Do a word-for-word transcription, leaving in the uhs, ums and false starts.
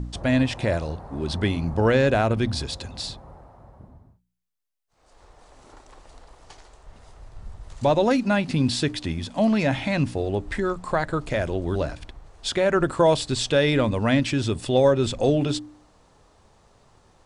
Spanish cattle was being bred out of existence. By the late nineteen sixties, only a handful of pure cracker cattle were left, scattered across the state on the ranches of Florida's oldest